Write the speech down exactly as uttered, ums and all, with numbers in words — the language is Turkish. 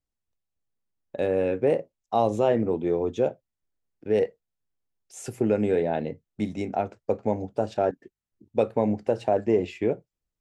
Ee, ve Alzheimer oluyor hoca ve sıfırlanıyor yani. Bildiğin artık bakıma muhtaç halde bakıma muhtaç halde yaşıyor.